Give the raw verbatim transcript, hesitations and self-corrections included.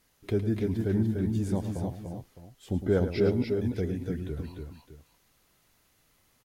Cadet d'une famille de dix enfants, son père John est agriculteur.